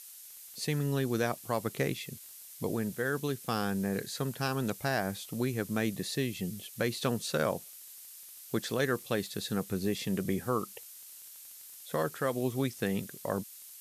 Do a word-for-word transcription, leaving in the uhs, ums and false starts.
seemingly without provocation, but we invariably find that at some time in the past we have made decisions based on self, which later placed us in a position to be hurt. So our troubles, we think, are